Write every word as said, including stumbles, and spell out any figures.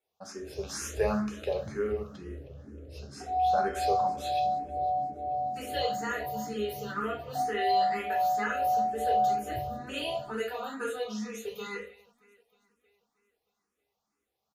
C'est le système qui calcule, puis c'est avec ça qu'on se finit. C'est ça, exact. C'est vraiment plus euh, impartial, c'est plus objectif, mais on a quand même besoin de juges.